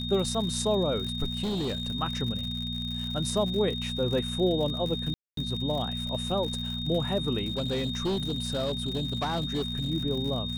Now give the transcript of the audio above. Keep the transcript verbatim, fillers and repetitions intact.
There are some sorrows peculiar to matrimony, and some which, though they fall on other conditions of life, are felt more heavily when they intrude themselves within the boundary of connubial love.